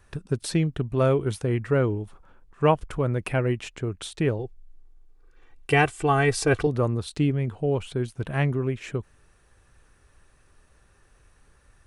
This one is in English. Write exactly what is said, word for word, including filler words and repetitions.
that seemed to blow as they drove dropped when the carriage stood still. Gadflies settled on the steaming horses that angrily shook.